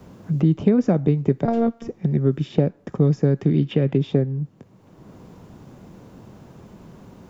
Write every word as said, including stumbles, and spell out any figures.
Details are being developed and it will be shared closer to each edition.